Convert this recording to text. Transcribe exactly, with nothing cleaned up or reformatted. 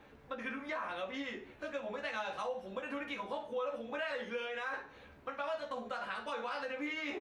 มันคือทุกอย่างอะพี่ถ้าเกิดผมไม่แต่งงานกับเขาผมไม่ได้ธุรกิจของครอบครัวแล้วผมไม่ได้อะไรอีกเลยนะมันแปลว่าจะถูกตัดหางปล่อยวัดเลยนะพี่